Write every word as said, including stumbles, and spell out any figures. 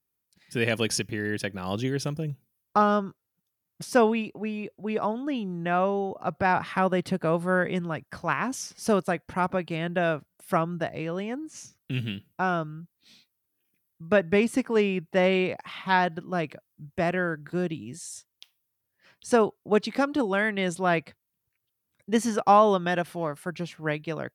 Do they have like superior technology or something? Um, so we we we only know about how they took over in like class. So it's like propaganda from the aliens. Mm-hmm. Um, but basically they had like better goodies. So what you come to learn is like this is all a metaphor for just regular